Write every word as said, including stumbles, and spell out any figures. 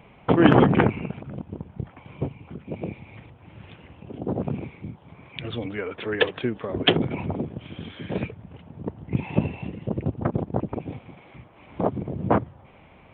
Where are you looking? This one's got a three oh two probably in it.